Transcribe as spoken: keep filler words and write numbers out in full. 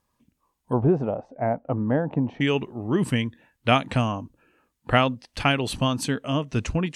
or visit us at American Shield Roofing dot com. Proud title sponsor of the twenty